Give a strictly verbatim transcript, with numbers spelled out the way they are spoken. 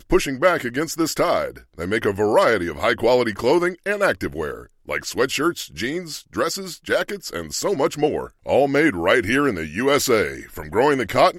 Pushing back against this tide, they make a variety of high-quality clothing and activewear, like sweatshirts, jeans, dresses, jackets, and so much more. All made right here in the U S A. From growing the cotton